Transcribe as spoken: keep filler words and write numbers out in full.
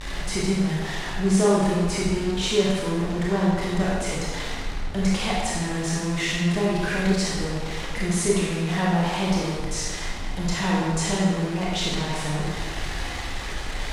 to dinner, resolving to be cheerful and well conducted, and kept my resolution very creditably, considering how I headed it, and how internally wretched I felt.